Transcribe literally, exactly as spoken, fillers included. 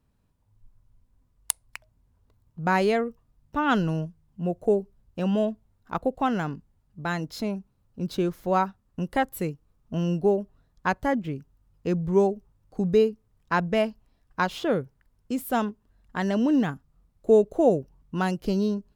Bayerr, paanoo, mako, ɛmo, akokɔnam, bankye, nkyefua, nkɛte, ngo, atadwe, aburo, kube, abɛ, ahwer, isiam, anamuna, kookoo, mankanyi.